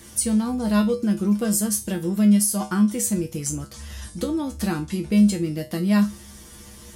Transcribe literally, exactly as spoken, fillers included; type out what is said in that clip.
Национална работна група за справување со антисемитизмот. Доналд Трамп и Бенџамин Нетањаху